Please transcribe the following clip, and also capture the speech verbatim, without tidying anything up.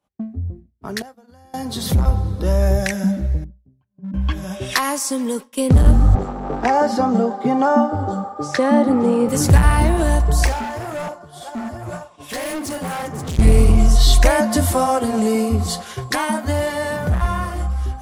I'll never land, just float there. As I'm looking up, as I'm looking up, suddenly the sky erupts. Flames light the trees, spread to fallen leaves. Now they're